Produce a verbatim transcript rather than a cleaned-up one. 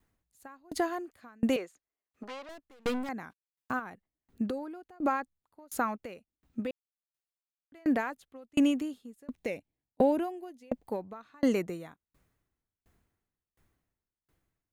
ᱥᱟᱦᱡᱟᱦᱟᱱ ᱠᱷᱟᱱᱫᱮᱥ, ᱵᱮᱨᱟᱨ ᱛᱮᱞᱮᱝᱜᱟᱱᱟ ᱟᱨ ᱫᱚᱣᱞᱚᱛᱟᱵᱟᱫ ᱠᱚ ᱥᱟᱣᱛᱮ ᱵᱮᱱᱟᱣ ᱨᱮᱱ ᱨᱟᱡᱽᱯᱨᱚᱛᱤᱱᱤᱫᱷᱤ ᱦᱤᱥᱟᱹᱵᱛᱮ ᱳᱣᱨᱚᱝᱜᱚᱡᱮᱵ ᱠᱚ ᱵᱟᱦᱟᱞ ᱞᱮᱫᱮᱭᱟ ᱾